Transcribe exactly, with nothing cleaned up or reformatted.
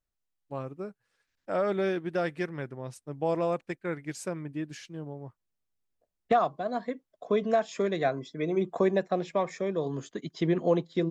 vardı. Ya öyle bir daha girmedim aslında. Bu aralar tekrar girsem mi diye düşünüyorum ama. Ya bana hep coinler şöyle gelmişti. Benim ilk coinle tanışmam şöyle olmuştu. iki bin on iki